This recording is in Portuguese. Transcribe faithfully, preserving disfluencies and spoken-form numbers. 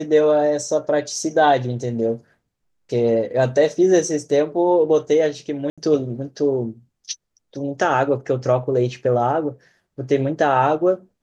deu essa praticidade, entendeu? Porque eu até fiz esses tempos, eu botei acho que muito, muito, muita água, porque eu troco o leite pela água, botei muita água